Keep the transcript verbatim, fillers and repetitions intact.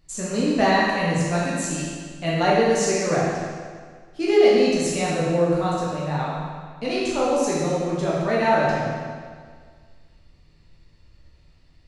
Sim leaned back in his bucket seat and lighted a cigarette. He didn't need to scan the board constantly now. Any trouble signal would jump right out at him.